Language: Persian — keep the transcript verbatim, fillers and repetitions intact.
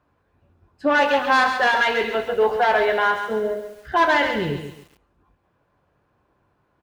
تو اگه حرف در نیاری واسه دخترای معصوم خبری نیست.